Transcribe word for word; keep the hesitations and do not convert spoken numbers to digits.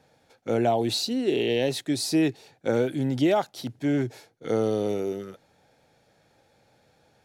euh, la Russie? Et est-ce que c'est euh, une guerre qui peut... Euh,